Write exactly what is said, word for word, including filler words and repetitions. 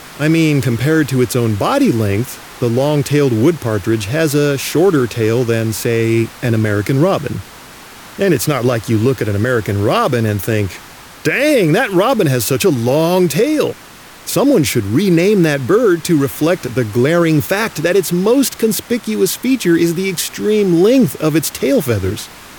I mean, compared to its own body length, the long-tailed wood partridge has a shorter tail than, say, an American robin. And it's not like you look at an American robin and think, "Dang, that robin has such a long tail." Someone should rename that bird to reflect the glaring fact that its most conspicuous feature is the extreme length of its tail feathers.